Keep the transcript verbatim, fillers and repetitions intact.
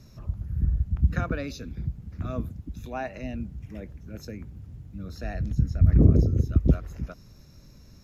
Combination of flat and, like, let's say, you know, satins and semi-glosses and stuff. That's the best.